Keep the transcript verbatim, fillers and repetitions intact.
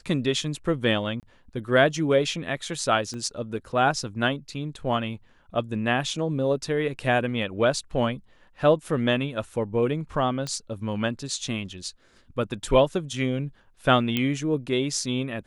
conditions prevailing, the graduation exercises of the class of nineteen twenty of the National Military Academy at West Point held for many a foreboding promise of momentous changes, but the twelfth of June found the usual gay scene at